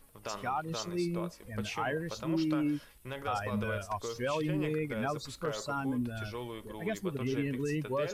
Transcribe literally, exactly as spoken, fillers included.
в, дан, в данной ситуации. Почему? Потому что иногда складывается такое впечатление, когда я запускаю какую-то тяжелую игру, либо тот же Apex си ти ти,